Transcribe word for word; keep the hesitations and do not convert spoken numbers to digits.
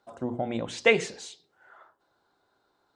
through homeostasis.